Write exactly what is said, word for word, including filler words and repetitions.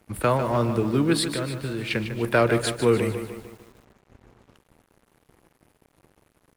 and fell on the Lewis gun position without exploding.